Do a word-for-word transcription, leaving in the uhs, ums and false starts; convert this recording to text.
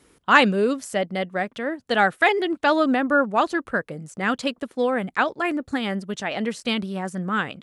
I move, said Ned Rector, that our friend and fellow member Walter Perkins now take the floor and outline the plans which I understand he has in mind.